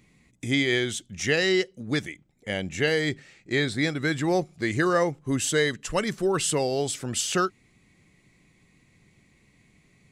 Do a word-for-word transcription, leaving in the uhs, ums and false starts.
He is Jay Withy. And Jay is the individual, the hero, who saved twenty-four souls from certain